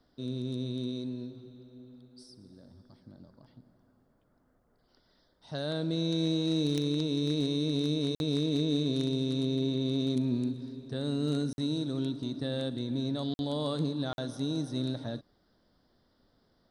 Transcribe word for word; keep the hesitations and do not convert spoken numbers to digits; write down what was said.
بسم الله الرحمن الرحيم حميم تنزيل الكتاب من الله العزيز الحكيم